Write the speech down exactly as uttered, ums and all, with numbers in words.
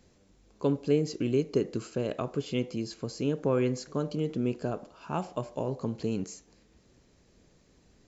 complaints related to fair opportunities for Singaporeans continue to make up half of all complaints